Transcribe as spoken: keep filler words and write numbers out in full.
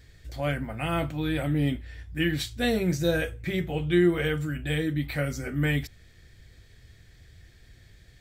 play Monopoly. I mean, there's things that people do every day because it makes